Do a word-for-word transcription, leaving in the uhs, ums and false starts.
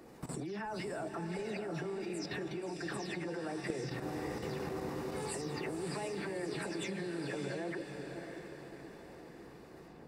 We have uh, amazing abilities to be able to come together like this. And, and we're fighting for, for the future of America.